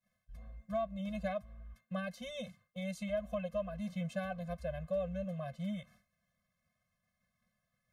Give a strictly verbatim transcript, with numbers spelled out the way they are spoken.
รอบนี้นะครับมาที่เอเชียคนเลยก็มาที่ทีมชาตินะครับจากนั้นก็เลื่อนลงมาที่